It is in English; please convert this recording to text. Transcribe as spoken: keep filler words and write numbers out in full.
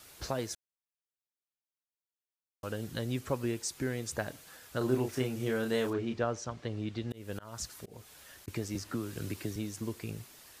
place. And, and you've probably experienced that, a little thing here and there where he does something you didn't even ask for because he's good and because he's looking